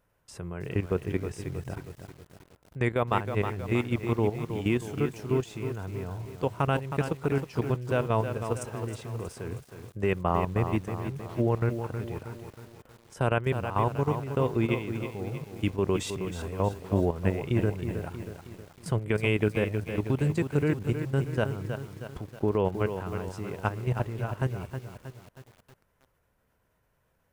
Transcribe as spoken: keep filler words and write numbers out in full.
말씀을 읽어드리겠습니다. 내가 만일 내 입으로 예수를 주로 시인하며 또 하나님께서 그를 죽은 자 가운데서 살리신 것을 내 마음에 믿으면 구원을 받으리라. 사람이 마음으로 믿어 의에 이르고 입으로 시인하여 구원에 이르니라. 성경에 이르되 누구든지 그를 믿는 자는 부끄러움을 당하지 아니하리라 하니